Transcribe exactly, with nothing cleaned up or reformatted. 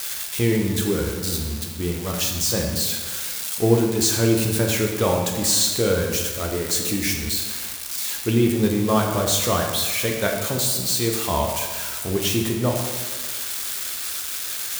hearing these words and being much incensed, ordered this holy confessor of God to be scourged by the executioners, believing that he might by stripes shake that constancy of heart on which he could not